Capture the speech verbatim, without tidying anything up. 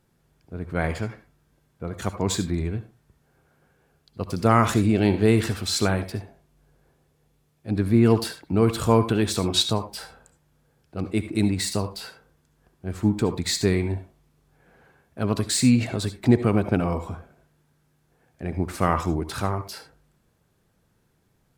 dat ik weiger, dat ik ga procederen, dat de dagen hier in regen verslijten en de wereld nooit groter is dan een stad, dan ik in die stad, mijn voeten op die stenen en wat ik zie als ik knipper met mijn ogen. En ik moet vragen hoe het gaat.